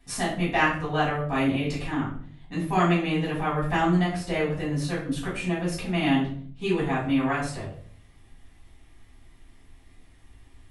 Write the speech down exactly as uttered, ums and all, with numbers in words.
sent me back the letter by an aide-de-camp, informing me that if I were found the next day within the circumscription of his command, he would have me arrested.